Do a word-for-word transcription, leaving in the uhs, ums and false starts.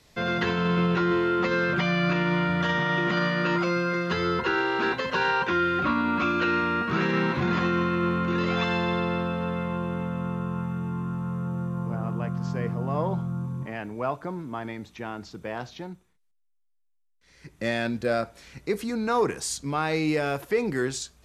Say hello and welcome. My name's John Sebastian. And uh, if you notice, my uh, fingers